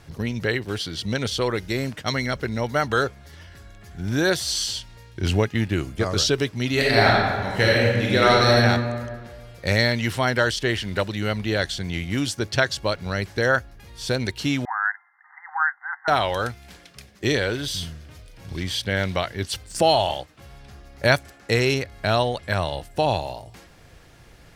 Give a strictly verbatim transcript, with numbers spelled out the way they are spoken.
Green Bay versus Minnesota game coming up in November. This is what you do. Get All the right. Civic Media app, okay? You get on the app, and you find our station, W M D X, and you use the text button right there. Send the keyword. The keyword this hour is, please stand by, it's fall. F A L L, fall.